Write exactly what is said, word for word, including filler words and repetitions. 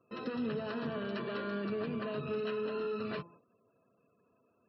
तुम याद आने लगे।